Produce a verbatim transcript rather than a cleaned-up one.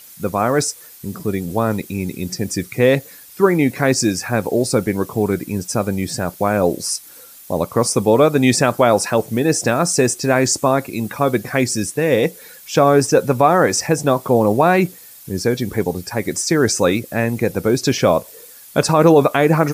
the virus, including one in intensive care. Three new cases have also been recorded in southern New South Wales. While across the border, the New South Wales Health Minister says today's spike in COVID cases there shows that the virus has not gone away and is urging people to take it seriously and get the booster shot. A total of eight hundred